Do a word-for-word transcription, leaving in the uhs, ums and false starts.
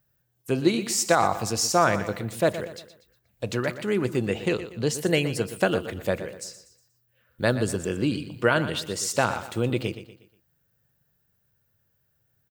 The League's staff is a sign of a Confederate. A directory within the hilt lists the names of fellow Confederates. Members of the League brandish this staff to indicate